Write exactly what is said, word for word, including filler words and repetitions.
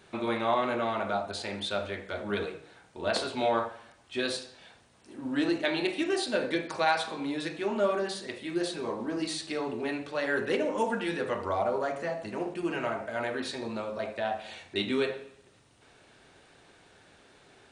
I'm going on and on about the same subject, but really, less is more. Just really, I mean, if you listen to good classical music, you'll notice if you listen to a really skilled wind player, they don't overdo the vibrato like that. They don't do it on, on every single note like that. They do it